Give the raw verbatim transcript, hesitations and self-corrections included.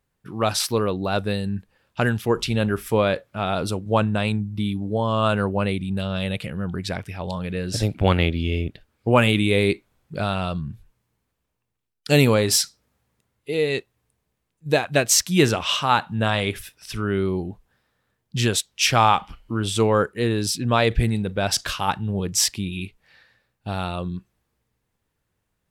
wrestler eleven, one fourteen underfoot. Uh, it was a one ninety-one or one eighty-nine. I can't remember exactly how long it is. I think one eighty-eight. one eighty-eight. Um, anyways, it that that ski is a hot knife through just chop resort. It is, in my opinion, the best cottonwood ski. Um,